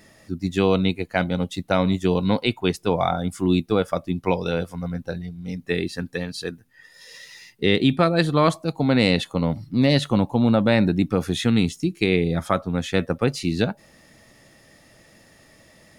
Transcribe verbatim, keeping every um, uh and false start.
tutti i giorni, che cambiano città ogni giorno, e questo ha influito e fatto implodere fondamentalmente i Sentenced. Eh, I Paradise Lost come ne escono? Ne escono come una band di professionisti che ha fatto una scelta precisa